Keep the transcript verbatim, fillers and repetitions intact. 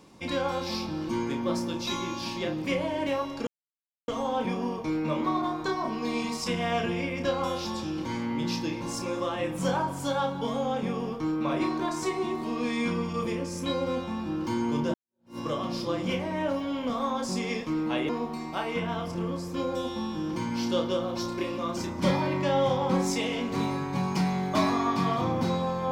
Идешь, ты постучишь, я дверь открою, но монотонный серый дождь мечты смывает за собою мою красивую весну, куда в прошлое уносит, а я, а я взгрустну, что дождь приносит только осень.